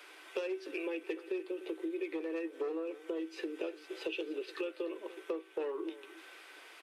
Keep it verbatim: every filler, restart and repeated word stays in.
Bytes in my textator to quickly generate boilerplate syntax such as the skeleton of a for loop.